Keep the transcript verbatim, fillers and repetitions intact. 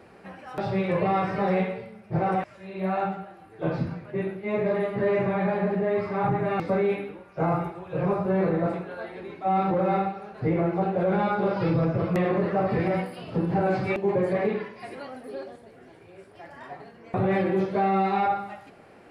श्री उपासमहे धर्मश्रेय लक्ष्मी दिव्येन्द्रे मनहृदय स्थापिताश्वरी साहित्य धर्मस्त्रयदीपा गोरा श्रीमन्मन्त्रनाथ श्रीमन्त्रमेव उत्तप्रिय सुद्धरश्री कुबेरी अमरे विदुष्टा